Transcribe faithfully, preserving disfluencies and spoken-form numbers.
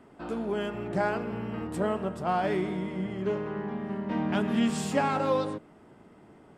The wind can turn the tide, and these shadows